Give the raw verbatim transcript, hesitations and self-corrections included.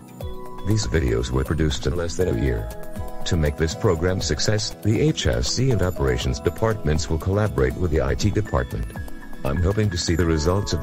These videos were produced in less than a year. To make this program a success, the H S C and operations departments will collaborate with the I T department. I'm hoping to see the results of